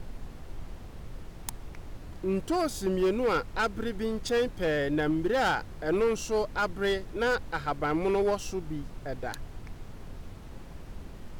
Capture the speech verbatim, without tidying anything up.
Ntosi mienu a abre bi nkyɛn pɛ na mbire a ɛno nso abre na ahabanmono wɔ so bi ɛda.